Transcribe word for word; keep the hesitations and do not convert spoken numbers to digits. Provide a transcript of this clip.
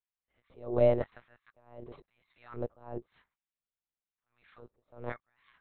the awareness of the sky and the space beyond the clouds. When we focus on our breath,